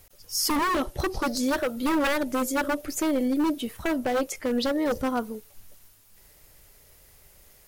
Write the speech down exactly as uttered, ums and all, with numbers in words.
Selon leur propre dire, BioWare désire repousser les limites du Frostbite comme jamais auparavant.